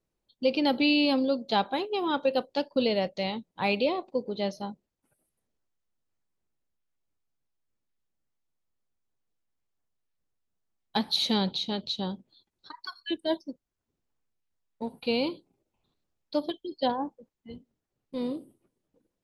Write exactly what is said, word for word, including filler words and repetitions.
लेकिन अभी हम लोग जा पाएंगे वहां पे? कब तक खुले रहते हैं, आइडिया आपको कुछ ऐसा? अच्छा अच्छा अच्छा। हाँ तो फिर कर सकते। ओके। तो फिर तो जा सकते हैं। हम्म।